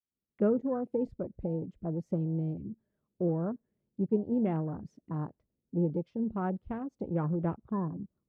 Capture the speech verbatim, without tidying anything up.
Go to our Facebook page by the same name, or you can email us at the addiction podcast at yahoo dot com